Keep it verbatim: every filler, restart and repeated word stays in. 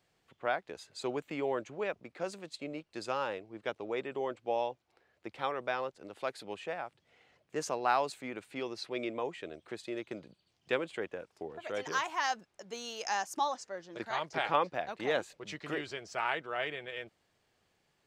for practice. So with the Orange Whip, because of its unique design, we've got the weighted orange ball, the counterbalance, and the flexible shaft. This allows for you to feel the swinging motion, and Christina can demonstrate that for us. Perfect. Right. And I have the uh, smallest version, the correct? Compact. The compact, okay. Yes. Which you can Great. use inside, right? And, and